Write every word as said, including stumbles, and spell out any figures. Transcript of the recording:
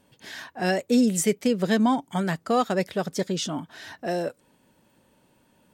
euh, et ils étaient vraiment en accord avec leurs dirigeants. Euh,